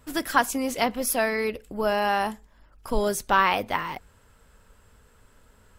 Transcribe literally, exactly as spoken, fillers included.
The cuts in this episode were caused by that